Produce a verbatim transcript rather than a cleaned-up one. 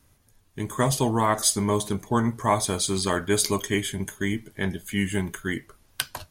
In crustal rocks the most important processes are dislocation creep and diffusion creep.